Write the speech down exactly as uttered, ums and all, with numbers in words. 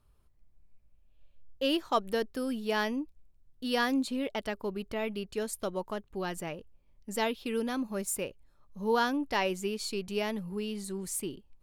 এই শব্দটো ইয়ান ইয়ানঝিৰ এটা কবিতাৰ দ্বিতীয় স্তৱকত পোৱা যায়, যাৰ শিৰোনাম হৈছে হুৱাং টাইজি শ্বিডিয়ান হুই জুও চি।